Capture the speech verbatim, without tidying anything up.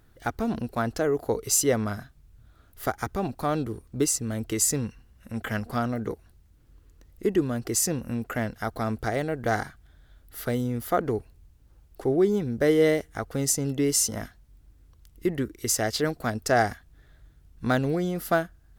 Apam nkwanta rekɔ Esiama. Fa apam kwan do besi Mankesim nkran kwan no do. Edu Mankesim nkran akwampae no do a, fa nyimfa do kɔ w'enyim bɛyɛ akwansin duesia. Edu Esakyere nkwanta a, ma no w'enyimfa